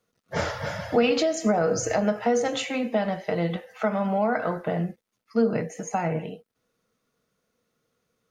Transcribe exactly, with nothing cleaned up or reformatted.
Wages rose and the peasantry benefited from a more open, fluid society.